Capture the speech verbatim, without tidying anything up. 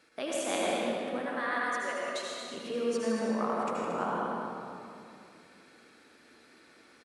They say when a man is whipped, he feels no more after a while.